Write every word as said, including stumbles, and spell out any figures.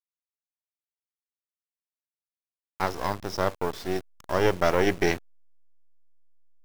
از آن پسر پرسید: آیا برای به